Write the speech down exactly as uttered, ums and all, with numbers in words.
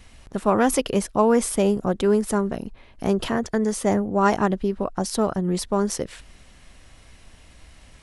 The thoracic is always saying or doing something and can't understand why other people are so unresponsive.